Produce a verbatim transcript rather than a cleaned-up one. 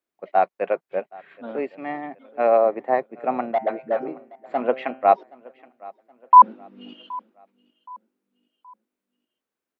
को साथ में रखकर, तो इसमें अ, विधायक विक्रम मंडावी का भी संरक्षण प्राप्त